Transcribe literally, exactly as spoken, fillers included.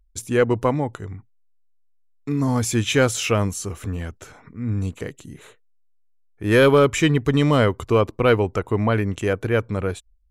я бы помог им. Но сейчас шансов нет никаких. Я вообще не понимаю, кто отправил такой маленький отряд на Россию.